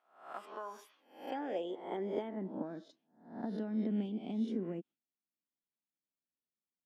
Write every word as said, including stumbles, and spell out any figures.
Kelly and Davenport adorn the main entryway.